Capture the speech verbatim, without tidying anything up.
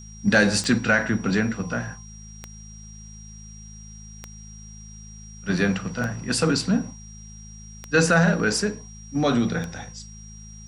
Digestive tract भी present होता है प्रेजेंट होता है ये सब इसमें जैसा है वैसे मौजूद रहता है।